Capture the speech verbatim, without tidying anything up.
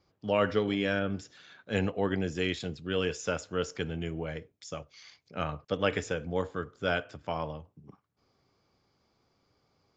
large O E Ms and organizations really assess risk in a new way. So, uh, but like I said, more for that to follow.